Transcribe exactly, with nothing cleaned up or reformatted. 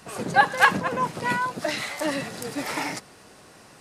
Is it just over lockdown?